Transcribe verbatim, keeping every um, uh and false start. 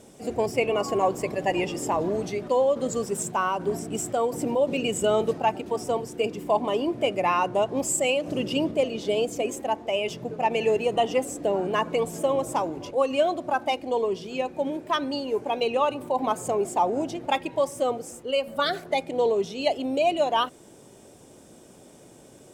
O Conselho Nacional de Secretarias de Saúde, todos os estados estão se mobilizando para que possamos ter de forma integrada um centro de inteligência estratégico para a melhoria da gestão, na atenção à saúde, olhando para a tecnologia como um caminho para melhor informação em saúde, para que possamos levar tecnologia e melhorar